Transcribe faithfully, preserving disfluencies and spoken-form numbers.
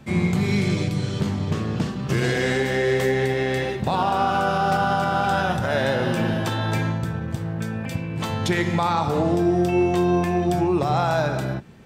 Take my hand, take my whole life.